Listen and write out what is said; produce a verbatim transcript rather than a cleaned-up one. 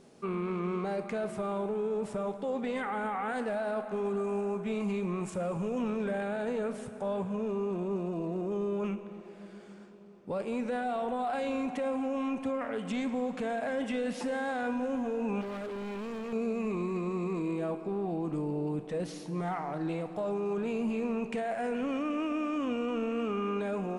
ثم كفروا فطبع على قلوبهم فهم لا يفقهون وإذا رأيتهم تعجبك أجسامهم وإن يقولوا تسمع لقولهم كأنهم